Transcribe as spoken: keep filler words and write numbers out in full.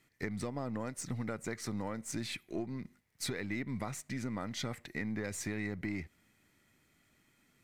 im Sommer neunzehnhundertsechsundneunzig, um zu erleben, was diese Mannschaft in der Serie B